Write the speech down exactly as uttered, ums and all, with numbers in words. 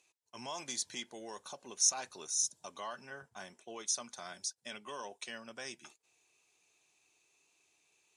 Among these people were a couple of cyclists, a gardener I employed sometimes, and a girl carrying a baby.